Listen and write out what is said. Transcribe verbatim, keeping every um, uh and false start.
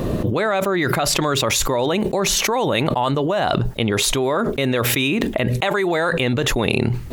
wherever your customers are scrolling or strolling on the web, in your store, in their feed, and everywhere in between.